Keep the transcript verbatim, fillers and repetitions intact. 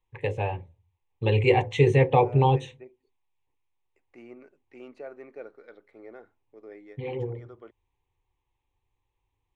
कैसा है? बल्कि अच्छे से टॉप यार नॉच। देख देख, तीन तीन चार दिन का रख, रखेंगे ना, वो तो है ही है, छुट्टियां तो पड़ी।